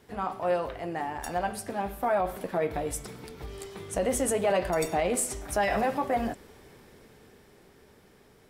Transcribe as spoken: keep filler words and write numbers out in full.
Coconut oil in there, and then I'm just going to fry off the curry paste. So this is a yellow curry paste, so I'm going to pop in